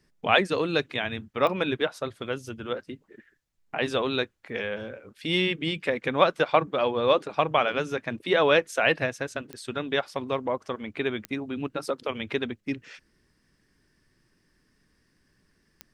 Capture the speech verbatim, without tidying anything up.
وعايز اقول لك يعني برغم اللي بيحصل في غزة دلوقتي، عايز اقول لك آه، في بي كا- كان وقت حرب او وقت الحرب على غزة، كان في اوقات ساعتها اساسا في السودان بيحصل ضرب اكتر من كده بكتير، وبيموت ناس اكتر من كده بكتير.